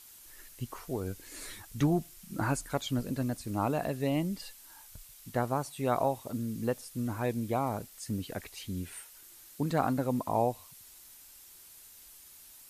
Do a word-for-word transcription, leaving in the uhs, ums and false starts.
Wie cool. Du hast gerade schon das Internationale erwähnt. Da warst du ja auch im letzten halben Jahr ziemlich aktiv. Unter anderem auch